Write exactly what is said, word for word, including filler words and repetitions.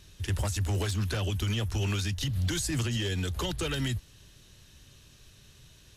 Les principaux résultats à retenir pour nos équipes de Sévriennes. Quant à la météo,